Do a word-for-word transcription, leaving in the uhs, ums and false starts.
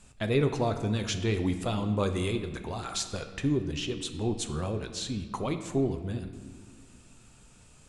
At eight o'clock the next day, we found by the aid of the glass that two of the ship's boats were out at sea, quite full of men.